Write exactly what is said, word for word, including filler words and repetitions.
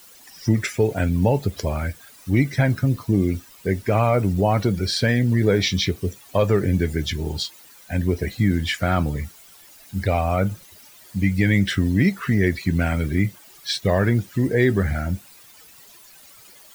fruitful and multiply, we can conclude that God wanted the same relationship with other individuals and with a huge family. God, beginning to recreate humanity, starting through Abraham,